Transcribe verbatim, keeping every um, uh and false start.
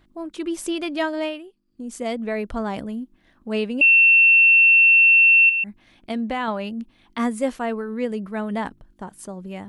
"Won't you be seated, young lady?" he said very politely, waving his and bowing as if I were really grown up, thought Sylvia.